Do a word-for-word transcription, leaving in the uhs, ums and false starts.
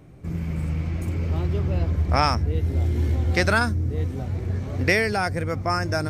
हाँ कितना डेढ़ लाख रुपए पाँच दाना